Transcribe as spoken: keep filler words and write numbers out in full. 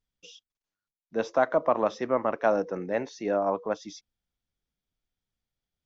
Destaca per la seva marcada tendència al classicisme.